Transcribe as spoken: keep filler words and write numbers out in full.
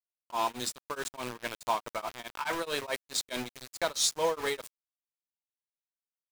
um, is the first one we're going to talk about. And I really like this gun because it's got a slower rate of